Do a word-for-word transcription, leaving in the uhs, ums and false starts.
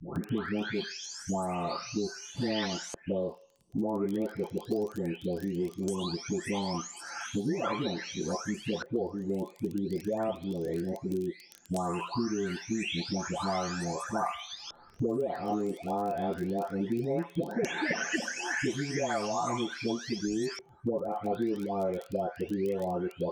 presented uh, this challenge, but Marty missed the proportion, so he was willing to take on. But yeah, again, like you said before, he wants to be the jobs lawyer, he wants to be my uh, recruiter in chief in terms of hiring more cops. So yeah, I mean, I, I do not envy him. He's got a lot of his things to do, but I, I do admire the fact that he realizes that